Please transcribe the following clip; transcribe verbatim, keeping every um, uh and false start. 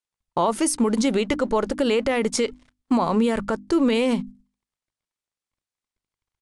Office முடிஞ்சு வீட்டுக்கு போறதுக்கு லேட் ஆயிடுச்சு. மாமியார் கத்துமே.